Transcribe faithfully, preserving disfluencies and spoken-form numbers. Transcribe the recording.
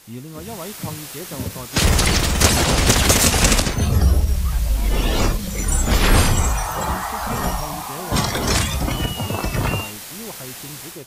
而另外一位抗議者就代表。 抗議者話：只要係政府嘅